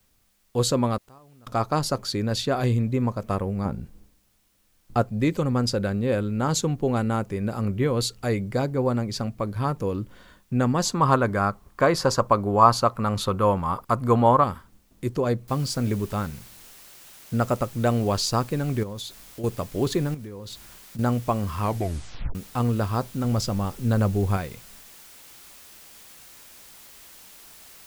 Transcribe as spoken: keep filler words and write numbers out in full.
o sa mga taong nakakasaksi na siya ay hindi makatarungan. At dito naman sa Daniel, nasumpungan natin na ang Diyos ay gagawa ng isang paghatol na mas mahalaga kaysa sa pagwasak ng Sodoma at Gomora. Ito ay pangsanlibutan. Nakatakdang wasakin ng Diyos o tapusin ng Diyos ng panghabong ang lahat ng masama na nabuhay.